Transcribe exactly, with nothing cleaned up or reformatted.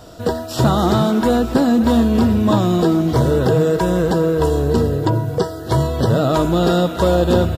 सांगत जन्मांतर राम पर